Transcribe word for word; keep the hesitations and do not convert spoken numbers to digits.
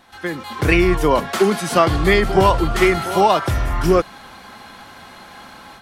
Ich bin Redor und sie sagen, nee, boah, und gehen fort. Du